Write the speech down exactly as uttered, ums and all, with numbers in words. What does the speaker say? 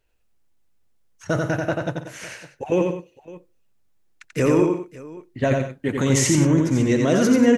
Pô, eu já, já conheci muito mineiro, mas os mineiros